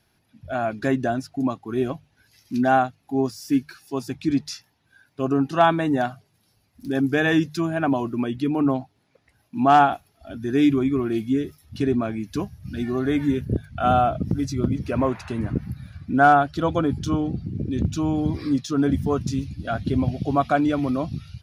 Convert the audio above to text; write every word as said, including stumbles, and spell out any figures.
uh, guidance kuma kuri yo na ku seek for security tondu nturamenya mbere itu hena maundu maingi muno ma thireirwo iguru rigie kirima gitu na iguru rigie uh, gicigo kia Mount Kenya na kirongo ni tu ni tu nyitro ne report ya kimagukumakania muno